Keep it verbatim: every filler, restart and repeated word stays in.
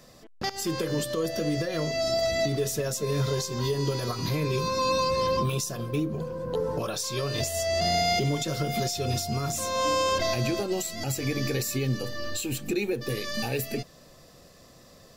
Si te gustó este video y deseas seguir recibiendo el Evangelio, misa en vivo, oraciones y muchas reflexiones más, ayúdanos a seguir creciendo. Suscríbete a este canal.